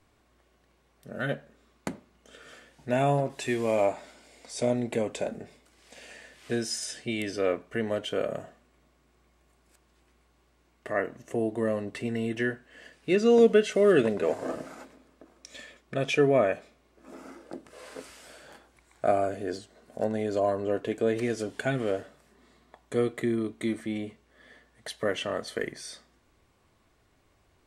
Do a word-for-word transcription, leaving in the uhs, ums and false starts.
Alright. Now to uh, Son Goten. This, he's uh, pretty much a full-grown teenager. He is a little bit shorter than Gohan. Not sure why. Uh, his only his arms articulate. He has a kind of a Goku, goofy expression on his face.